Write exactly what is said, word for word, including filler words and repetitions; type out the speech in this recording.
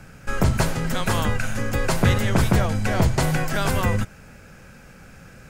Come on. And here we go, go. Come on.